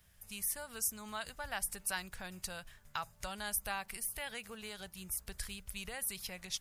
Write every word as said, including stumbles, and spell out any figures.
die Servicenummer überlastet sein könnte. Ab Donnerstag ist der reguläre Dienstbetrieb wieder sichergestellt.